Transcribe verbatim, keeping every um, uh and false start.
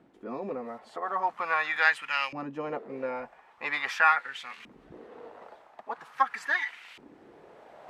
film, and I'm uh, sort of hoping uh, you guys would uh, want to join up and uh, maybe get a shot or something. What the fuck is that?